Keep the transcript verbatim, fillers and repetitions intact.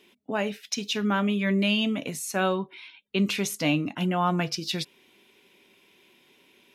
wife, Teacher Mommy. Your name is so interesting. I know all my teachers